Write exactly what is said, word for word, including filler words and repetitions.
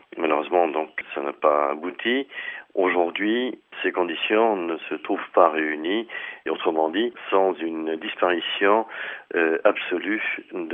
Malheureusement, donc, ça n'a pas abouti. Aujourd'hui, ces conditions ne se trouvent pas réunies, et autrement dit, sans une disparition euh, absolue de